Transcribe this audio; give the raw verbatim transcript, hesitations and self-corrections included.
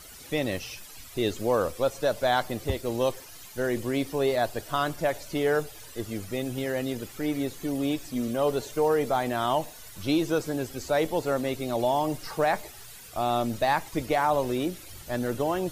finish his work. Let's step back and take a look very briefly at the context here. If you've been here any of the previous two weeks, you know the story by now. Jesus and his disciples are making a long trek um, back to Galilee, and they're going